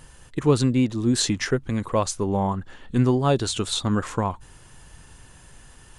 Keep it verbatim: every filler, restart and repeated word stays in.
It was indeed Lucy tripping across the lawn in the lightest of summer frock.